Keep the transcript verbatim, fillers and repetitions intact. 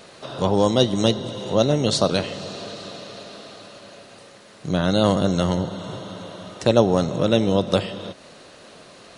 وهو مجمج ولم يصرح، معناه أنه تلون ولم يوضح.